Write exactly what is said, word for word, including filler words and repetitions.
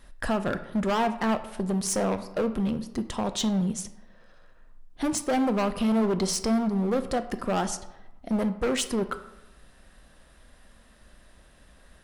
cover and drive out for themselves openings through tall chimneys. Hence then the volcano would distend and lift up the crust, and then burst through a